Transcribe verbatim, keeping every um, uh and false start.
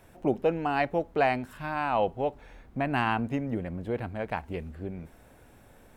ปลูกต้นไม้พวกแปลงข้าวพวกแม่น้ำที่อยู่เนี่ยมันช่วยทำให้อากาศเย็นขึ้น